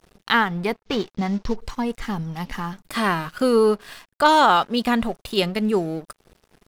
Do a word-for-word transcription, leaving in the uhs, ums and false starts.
อ่านญัตตินั้นทุกถ้อยคำนะคะค่ะคือก็มีการถกเถียงกันอยู่